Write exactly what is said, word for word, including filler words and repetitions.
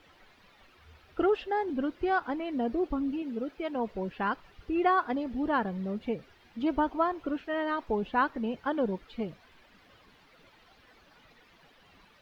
કૃષ્ણ નૃત્ય અને નદુભંગી નૃત્યનો પોશાક પીળા અને ભૂરા રંગનો છે, જે ભગવાન કૃષ્ણના પોશાકને અનુરૂપ છે.